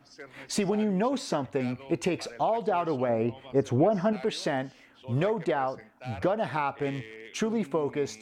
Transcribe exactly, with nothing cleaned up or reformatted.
See, when you know something, it takes all doubt away. It's one hundred percent, no doubt, gonna happen, truly focused.